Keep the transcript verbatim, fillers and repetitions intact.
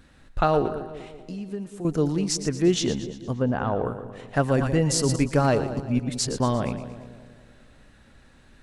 Power, even for the least division of an hour, have I been so beguiled with its line.